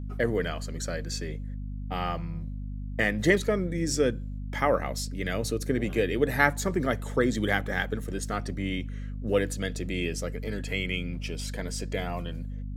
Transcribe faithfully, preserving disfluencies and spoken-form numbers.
everyone else I'm excited to see. Um, and James Gunn, he's a powerhouse, you know, so it's going to be good. It would have something like crazy would have to happen for this not to be what it's meant to be, is like an entertaining, just kind of sit down and